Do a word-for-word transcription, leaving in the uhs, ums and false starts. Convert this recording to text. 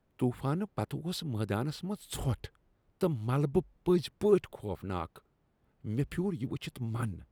طوفانہ پتہٕ اوس میدانس منز ژھۄٹھ تہٕ ملبہ پٔزۍ پٲٹھۍ خوفناک۔ مےٚ پھیوٗر یہ وٕچھتھ من۔